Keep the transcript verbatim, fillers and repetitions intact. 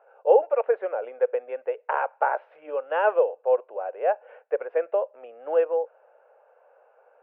o un profesional independiente apasionado por tu área, te presento mi nuevo